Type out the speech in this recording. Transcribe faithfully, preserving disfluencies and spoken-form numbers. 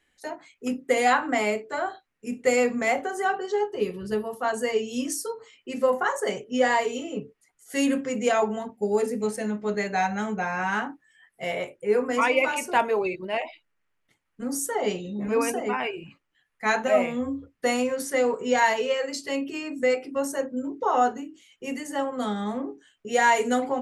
e ter a meta, e ter metas e objetivos. Eu vou fazer isso e vou fazer. E aí, filho pedir alguma coisa e você não poder dar, não dá. É, eu mesmo aí faço... é que está meu erro, né? Não sei, não meu sei. Erro tá aí. Cada é. um tem o seu... E aí eles têm que ver que você não pode e dizer um não. E aí não